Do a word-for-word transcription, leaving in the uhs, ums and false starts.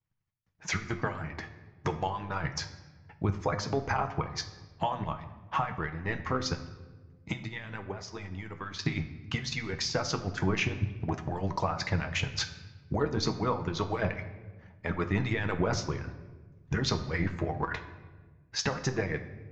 Through the grind, the long nights, with flexible pathways, online, hybrid, and in-person, Indiana Wesleyan University gives you accessible tuition with world-class connections. Where there's a will, there's a way. And with Indiana Wesleyan, there's a way forward. Start today at